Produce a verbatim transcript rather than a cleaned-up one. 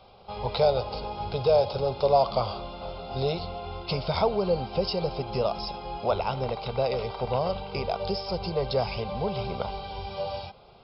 وكانت بداية الانطلاقة لي. كيف حول الفشل في الدراسة والعمل كبائع خضار إلى قصة نجاح ملهمة.